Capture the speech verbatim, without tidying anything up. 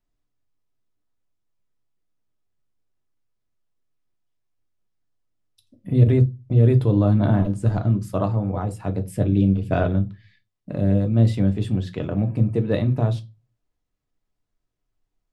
يا ريت يا ريت والله، انا قاعد زهقان بصراحة وعايز حاجة تسليني فعلا. آه ماشي، مفيش مشكلة. ممكن تبدأ انت عشان